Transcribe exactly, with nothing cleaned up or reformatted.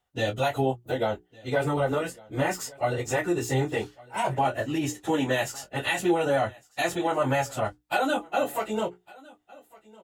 The black hole, they're gone. You guys know what I've noticed? Masks are exactly the same thing. I have bought at least twenty masks, and ask me where they are. Ask me where my masks are. I don't know. I don't fucking know. I don't know. I don't fucking know.